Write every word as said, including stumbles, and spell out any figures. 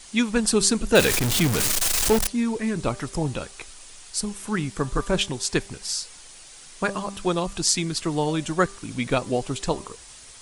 You've been so sympathetic and human, both you and Doctor Thorndyke. So free from professional stiffness. My aunt went off to see Mister Lawley directly we got Walter's telegram.